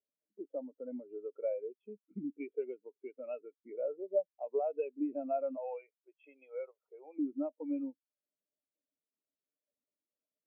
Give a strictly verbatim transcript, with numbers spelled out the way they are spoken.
Tu samo to ne može do kraja reći, prije svega zbog svjetonazorskih razloga, a vlada je bliža naravno ovoj većini u Europskoj uniji uz napomenu